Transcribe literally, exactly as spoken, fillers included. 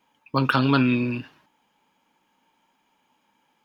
บางครั้งมัน